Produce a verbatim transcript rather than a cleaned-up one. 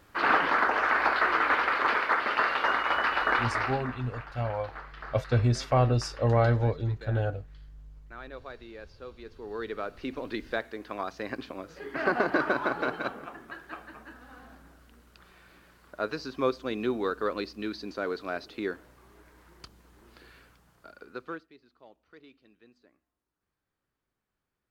He was born in Ottawa after his father's arrival in Canada. Now I know why the uh, Soviets were worried about people defecting to Los Angeles. uh, this is mostly new work, or at least new since I was last here. Uh, the first piece is called Pretty Convincing.